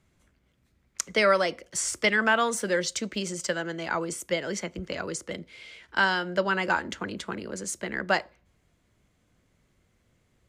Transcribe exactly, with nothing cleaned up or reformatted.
They were like spinner medals. So there's two pieces to them and they always spin. At least I think they always spin. Um, the one I got in twenty twenty was a spinner, but